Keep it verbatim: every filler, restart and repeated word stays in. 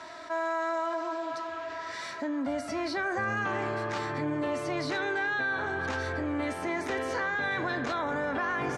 And this is your life, and this is your love, and this is the time we're gonna rise.